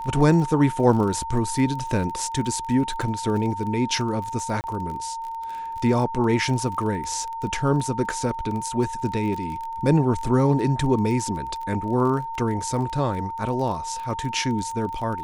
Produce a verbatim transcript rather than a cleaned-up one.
But when the reformers proceeded thence to dispute concerning the nature of the sacraments, the operations of grace, the terms of acceptance with the deity, men were thrown into amazement and were, during some time, at a loss how to choose their party.